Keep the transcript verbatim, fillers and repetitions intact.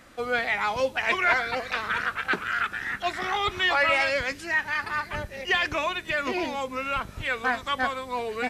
我操你！哎呀，呀，狗的节目我们了，节目他妈的我们。